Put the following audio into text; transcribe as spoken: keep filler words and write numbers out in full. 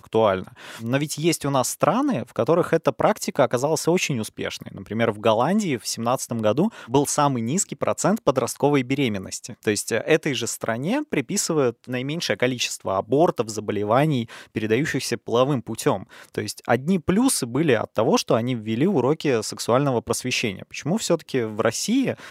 актуально. Но ведь есть у нас страны, в которых эта практика оказалась очень успешной. Например, в Голландии в две тысячи семнадцатом году был самый низкий процент подростковой беременности. То есть этой же стране приписывают наименьшее количество абортов, заболеваний, передающихся половым путем. То есть одни плюсы были от того, что они ввели уроки сексуального просвещения. Почему все-таки в России